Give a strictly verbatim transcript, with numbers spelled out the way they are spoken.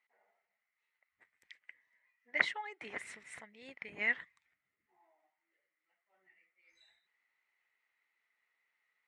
D acu i d-yesseḍṣen Yidir?